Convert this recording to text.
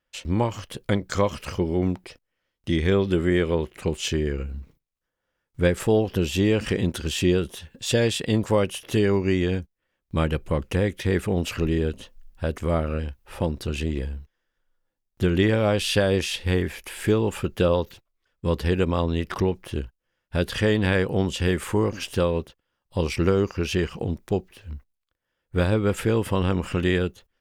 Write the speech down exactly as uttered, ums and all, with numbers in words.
macht en kracht geroemd, die heel de wereld trotseren. Wij volgden zeer geïnteresseerd zijs inkwartstheorieën, maar de praktijk heeft ons geleerd, het waren fantasieën. De leraar Zijs heeft veel verteld wat helemaal niet klopte, hetgeen hij ons heeft voorgesteld als leugen zich ontpopte. We hebben veel van hem geleerd,